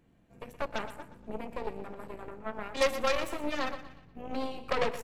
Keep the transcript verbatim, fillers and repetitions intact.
Esto pasa, miren qué linda me regaló mamá. Les voy a enseñar mi colección